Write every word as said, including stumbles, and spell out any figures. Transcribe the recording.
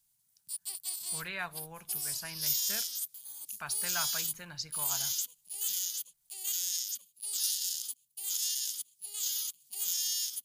Orea gogortu bezain laizter, pastela apaintzen hasiko gara.